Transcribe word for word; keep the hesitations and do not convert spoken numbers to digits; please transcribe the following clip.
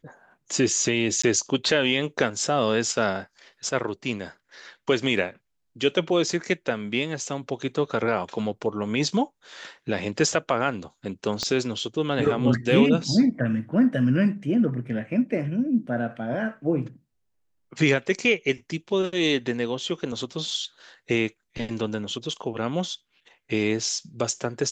Sí, sí, se escucha bien cansado esa, esa rutina. Pues mira, yo te puedo decir que también está un poquito cargado, como por lo mismo, la gente está pagando. Entonces nosotros Pero manejamos ¿por qué? deudas. Cuéntame, cuéntame, no entiendo, porque la gente mm, para pagar, uy, Fíjate que el tipo de, de negocio que nosotros, eh, en donde nosotros cobramos, es bastante